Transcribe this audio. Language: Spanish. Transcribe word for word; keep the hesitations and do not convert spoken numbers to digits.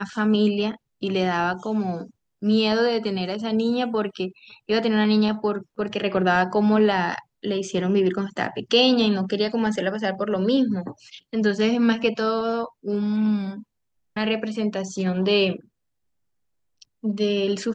familia y le daba como miedo de tener a esa niña porque iba a tener una niña por, porque recordaba cómo la le hicieron vivir cuando estaba pequeña y no quería como hacerla pasar por lo mismo. Entonces es más que todo un- una representación de del